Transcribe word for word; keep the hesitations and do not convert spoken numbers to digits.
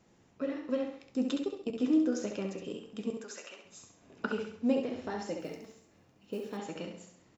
What? What? You give me. You give me two seconds. Okay. Give me two seconds. Okay. Make that five seconds. Okay. Five seconds.